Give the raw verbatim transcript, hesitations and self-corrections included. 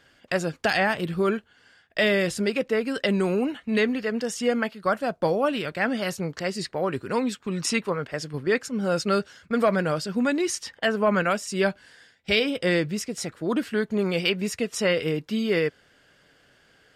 Altså, der er et hul, øh, som ikke er dækket af nogen, nemlig dem, der siger, at man kan godt være borgerlig og gerne vil have sådan en klassisk borgerlig økonomisk politik, hvor man passer på virksomheder og sådan noget, men hvor man også er humanist. Altså, hvor man også siger, hey, øh, vi skal tage kvoteflygtninge, hey, vi skal tage øh, de... Øh,